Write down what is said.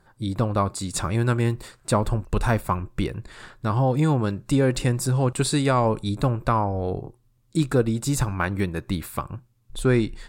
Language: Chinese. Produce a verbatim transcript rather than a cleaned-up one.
移动到机场，因为那边交通不太方便。然后因为我们第二天之后就是要移动到一个离机场蛮远的地方，所以